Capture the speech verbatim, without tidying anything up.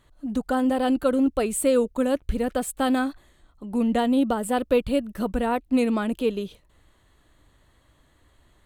दुकानदारांकडून पैसे उकळत फिरत असताना गुंडांनी बाजारपेठेत घबराट निर्माण केली.